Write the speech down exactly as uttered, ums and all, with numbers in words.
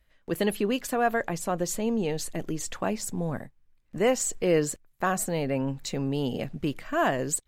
Within a few weeks, however, I saw the same use at least twice more. This is fascinating to me because